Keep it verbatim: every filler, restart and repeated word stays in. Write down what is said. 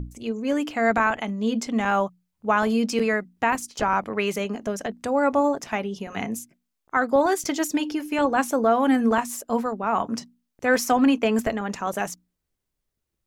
you really care about and need to know while you do your best job raising those adorable tiny humans. Our goal is to just make you feel less alone and less overwhelmed. There are so many things that no one tells us.